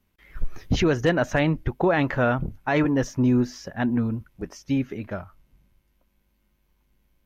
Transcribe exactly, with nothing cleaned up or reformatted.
She was then assigned to co-anchor "Eyewitness News at Noon" with Steve Egar.